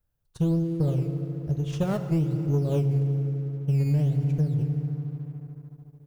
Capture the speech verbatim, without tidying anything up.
To and fro, as a sharp music will open, and the man trembled.